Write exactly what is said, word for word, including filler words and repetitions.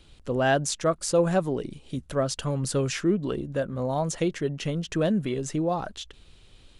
The lad struck so heavily, he thrust home so shrewdly, that Milon's hatred changed to envy as he watched.